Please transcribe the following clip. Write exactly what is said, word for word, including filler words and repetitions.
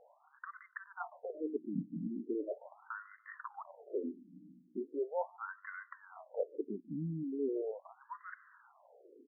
If you want to be more